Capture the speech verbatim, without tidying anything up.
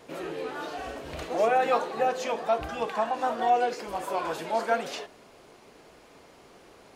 Boya yok, ilaç yok, katkı yok. Tamamen doğal her şey Mazhar ablacığım, organik.